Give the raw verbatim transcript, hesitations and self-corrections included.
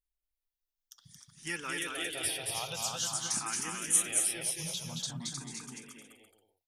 Hier leidet das Finale zwischen Italien und Serbien und Montenegro.